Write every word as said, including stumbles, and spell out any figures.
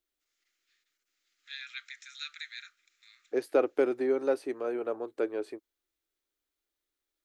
¿Me repites la primera, por favor? Estar perdido en la cima de una montaña sin